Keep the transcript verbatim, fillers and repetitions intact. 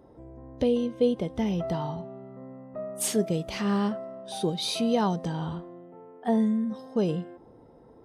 卑微的代祷，赐给他所需要的恩惠。